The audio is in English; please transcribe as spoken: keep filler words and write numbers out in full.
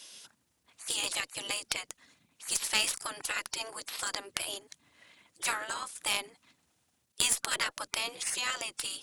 He ejaculated, his face contracting with sudden pain. Your love, then, is but a potentiality